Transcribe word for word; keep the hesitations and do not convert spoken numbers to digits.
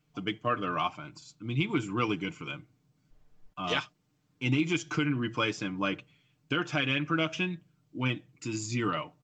a big part of their offense. I mean, he was really good for them. Uh, yeah. And they just couldn't replace him. Like, their tight end production went to zero